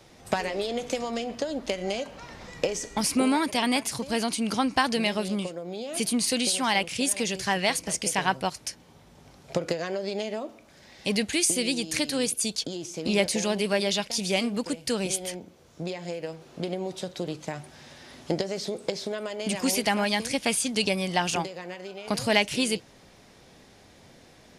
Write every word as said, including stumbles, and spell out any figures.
En ce moment, Internet représente une grande part de mes revenus. C'est une solution à la crise que je traverse parce que ça rapporte. Et de plus, Séville est très touristique. Il y a toujours des voyageurs qui viennent, beaucoup de touristes. Du coup, c'est un moyen très facile de gagner de l'argent. Contre la crise et